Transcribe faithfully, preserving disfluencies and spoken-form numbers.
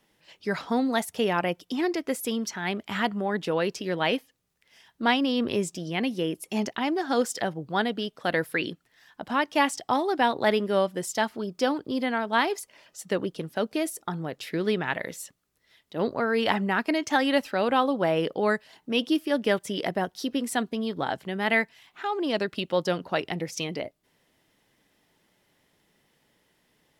your home less chaotic, and at the same time add more joy to your life? My name is Deanna Yates, and I'm the host of Wanna Be Clutter-Free, a podcast all about letting go of the stuff we don't need in our lives so that we can focus on what truly matters. Don't worry, I'm not going to tell you to throw it all away or make you feel guilty about keeping something you love, no matter how many other people don't quite understand it.